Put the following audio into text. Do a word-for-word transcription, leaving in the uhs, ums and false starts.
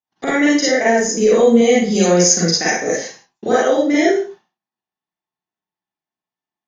Our mentor as the old man he always comes back with. What old man?